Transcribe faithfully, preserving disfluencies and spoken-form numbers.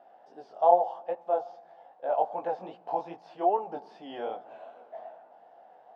Es ist auch etwas, aufgrund dessen ich Position beziehe.